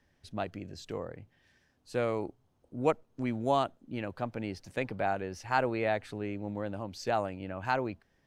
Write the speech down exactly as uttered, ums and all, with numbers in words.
This might be the story. So what we want, you know, companies to think about is how do we actually, when we're in the home selling, you know, how do we